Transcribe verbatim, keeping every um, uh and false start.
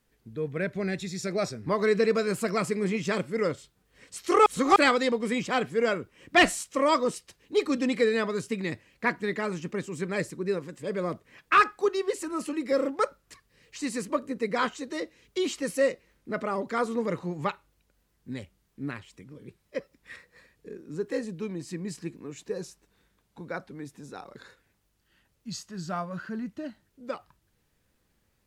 Добре, поне че си съгласен. Мога ли да не бъде съгласен, господин Шарфюрер? Строго трябва да има, господин Шарфюрер. Без строгост никой до никъде няма да стигне. Както ни казваше през осемнайсета година в Фебелат. Ако ни ви се насоли гърбът, ще се смъкнете гащите и ще се, направо казано, върху ва... Не, нашите глави. За тези думи си мислих нощест, когато ме изтезавах. Изтезаваха ли те? Да.